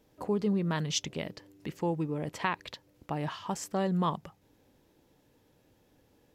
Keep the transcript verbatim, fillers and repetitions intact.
recording we managed to get before we were attacked by a hostile mob.